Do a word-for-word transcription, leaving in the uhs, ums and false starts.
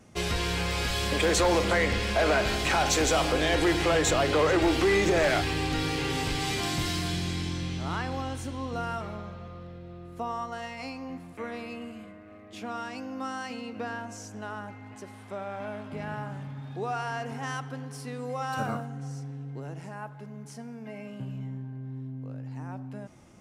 In case all the paint ever catches up in every place I go, it will be there. I was alone, falling free, trying my best not to forget what happened to us, what happened to me, what happened.